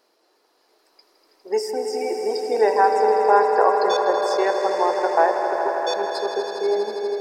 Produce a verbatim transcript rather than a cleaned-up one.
Wissen Sie, wie viele Herzinfarkte auf den Verzehr von Molkereiprodukten zurückgehen?